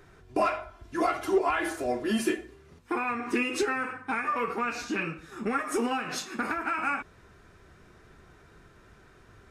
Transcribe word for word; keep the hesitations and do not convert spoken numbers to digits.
But you have two eyes for a reason. Um, teacher, I have a question. When's lunch?